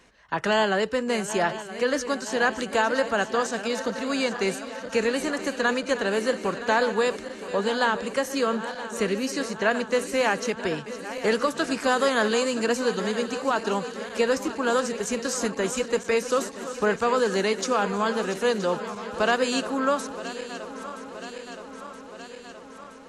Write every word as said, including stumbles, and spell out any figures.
Aclara la dependencia que el descuento será aplicable para todos aquellos contribuyentes que realicen este trámite a través del portal web o de la aplicación Servicios y Trámites C H P. El costo fijado en la Ley de Ingresos de dos mil veinticuatro quedó estipulado en setecientos sesenta y siete pesos por el pago del derecho anual de refrendo para vehículos